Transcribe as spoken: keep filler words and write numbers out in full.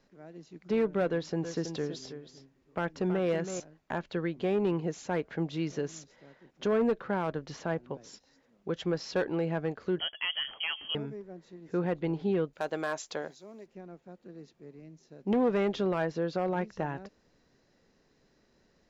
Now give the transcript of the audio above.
Dear brothers and sisters, Bartimaeus, after regaining his sight from Jesus, joined the crowd of disciples, which must certainly have included him, who had been healed by the Master. New evangelizers are like that.